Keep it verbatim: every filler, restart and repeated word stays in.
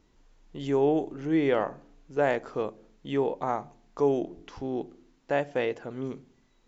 由瑞尔 Zach 又 a go to 戴菲特米